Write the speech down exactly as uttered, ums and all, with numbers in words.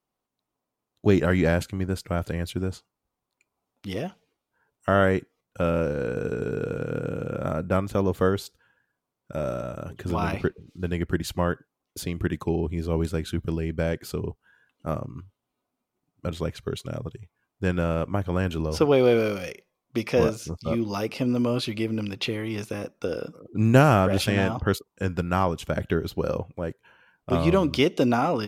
Wait, are you asking me this? Do I have to answer this? Yeah. All right. Uh, uh Donatello first. Uh, because the nigga, the nigga pretty smart, seemed pretty cool. He's always like super laid back, so um, I just like his personality. Then uh, Michelangelo. So wait, wait, wait, wait. Because what? you like him the most, you're giving him the cherry. Is that the nah? I'm just saying, pers- and the knowledge factor as well. Like, but um, you don't get the knowledge.